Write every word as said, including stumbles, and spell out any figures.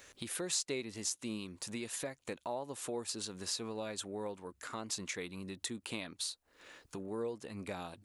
He first stated his theme to the effect that all the forces of the civilized world were concentrating into two camps, the world and God.